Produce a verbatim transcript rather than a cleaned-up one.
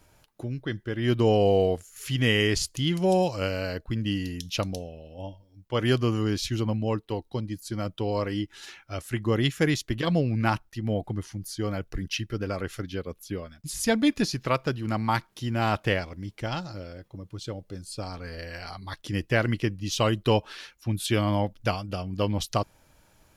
comunque in periodo fine estivo, eh, quindi diciamo un periodo dove si usano molto condizionatori, eh, frigoriferi. Spieghiamo un attimo come funziona il principio della refrigerazione. Essenzialmente si tratta di una macchina termica, eh, come possiamo pensare a macchine termiche di solito funzionano da, da, da uno stato